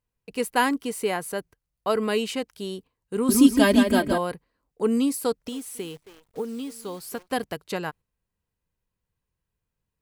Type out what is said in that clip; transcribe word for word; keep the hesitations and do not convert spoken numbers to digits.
پاکستان کی سیاست اور معیشت کی روسی کاری کا دور انیس سو تیس سے انیس سو ستر تک چلا۔